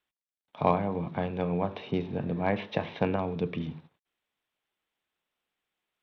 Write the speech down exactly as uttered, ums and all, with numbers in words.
However, I know what his advice just now would be.